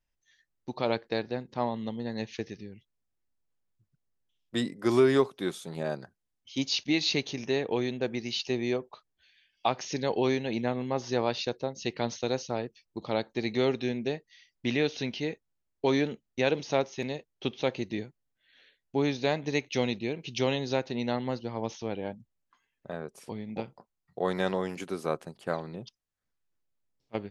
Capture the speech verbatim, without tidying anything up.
Bu karakterden tam anlamıyla nefret ediyorum. Bir gılığı yok diyorsun yani. Hiçbir şekilde oyunda bir işlevi yok. Aksine oyunu inanılmaz yavaşlatan sekanslara sahip. Bu karakteri gördüğünde biliyorsun ki oyun yarım saat seni tutsak ediyor. Bu yüzden direkt Johnny diyorum ki Johnny'nin zaten inanılmaz bir havası var yani Evet. O- oyunda. Oynayan oyuncu da zaten Kauni. Tabii.